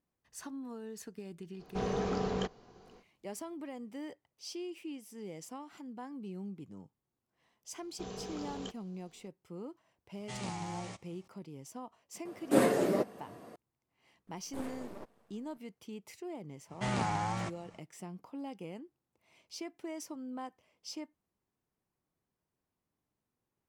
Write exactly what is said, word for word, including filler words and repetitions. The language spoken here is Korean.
선물 소개해 드릴게요. 여성 브랜드 시휘즈에서 한방 미용 비누, 삼십칠 년 경력 셰프 배정말 베이커리에서 생크림 단팥빵, 맛있는 이너뷰티 트루엔에서 듀얼 액상 콜라겐, 셰프의 손맛 셰프